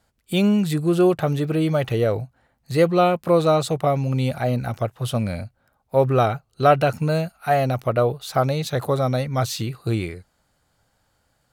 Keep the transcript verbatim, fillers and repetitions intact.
इं जिगुजौ थामजिब्रै मायथाइयाव जेब्ला प्रजा सभा मुंनि आयेन आफाद फसङो, अब्ला लाद्दाखनो आयेन आफादाव सानै सायख'जानाय मासि होयो।